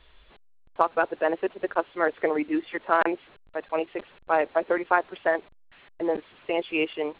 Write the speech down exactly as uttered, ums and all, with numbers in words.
talk about the benefit to the customer. It's going to reduce your times by twenty-six by, by thirty-five percent, and then the substantiation